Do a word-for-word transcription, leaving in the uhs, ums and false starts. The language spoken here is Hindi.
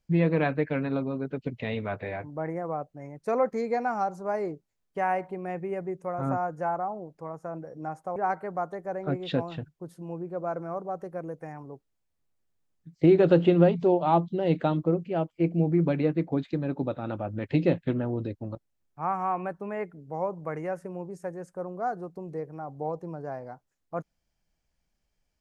भी अगर ऐसे करने लगोगे तो फिर क्या ही बात है यार। बढ़िया बात नहीं है। चलो ठीक है ना हर्ष भाई, क्या है कि मैं भी अभी थोड़ा हाँ। सा जा रहा हूँ, थोड़ा सा नाश्ता, फिर आके बातें करेंगे कि अच्छा कौन अच्छा। कुछ मूवी के बारे में और बातें कर लेते हैं हम लोग। ठीक है सचिन भाई, तो आप ना एक काम करो कि आप एक मूवी बढ़िया सी खोज के मेरे को बताना बाद में, ठीक है, फिर मैं वो देखूंगा। हाँ हाँ, मैं तुम्हें एक बहुत बढ़िया सी मूवी सजेस्ट करूंगा जो तुम देखना, बहुत ही मजा आएगा। और